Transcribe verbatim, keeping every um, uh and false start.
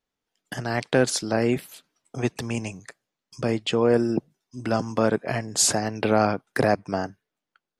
An Actor's Life with Meaning by Joel Blumberg and Sandra Grabman.